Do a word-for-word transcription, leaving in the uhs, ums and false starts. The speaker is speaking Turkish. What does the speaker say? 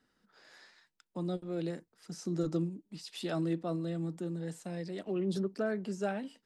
Ona böyle fısıldadım hiçbir şey anlayıp anlayamadığını vesaire. Ya, oyunculuklar güzel.